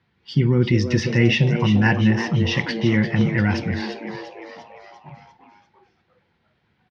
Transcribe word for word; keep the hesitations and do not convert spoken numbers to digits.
He wrote his dissertation on madness in Shakespeare and Erasmus.